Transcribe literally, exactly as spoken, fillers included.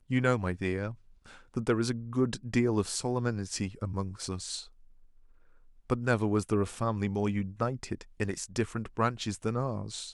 You know, my dear, that there is a good deal of solemnity amongst us. But never was there a family more united in its different branches than ours.